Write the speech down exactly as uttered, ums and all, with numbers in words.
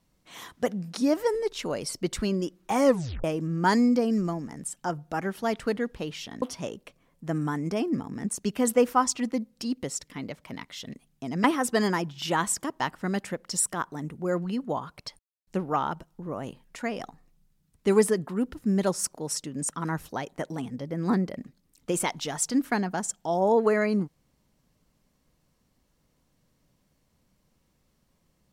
But given the choice between the everyday mundane moments of butterfly twitterpation, we'll take the mundane moments because they foster the deepest kind of connection. In my husband and I just got back from a trip to Scotland where we walked the Rob Roy Trail. There was a group of middle school students on our flight that landed in London. They sat just in front of us, all wearing